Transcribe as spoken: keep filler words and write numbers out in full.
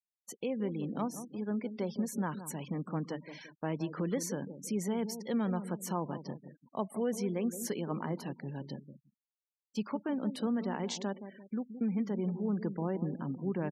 Evelyn aus ihrem Gedächtnis nachzeichnen konnte, weil die Kulisse sie selbst immer noch verzauberte, obwohl sie längst zu ihrem Alltag gehörte. Die Kuppeln und Türme der Altstadt lugten hinter den hohen Gebäuden am Rudolf